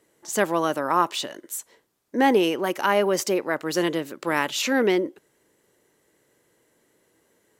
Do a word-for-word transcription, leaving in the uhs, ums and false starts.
several other options. Many, like Iowa State Representative Brad Sherman,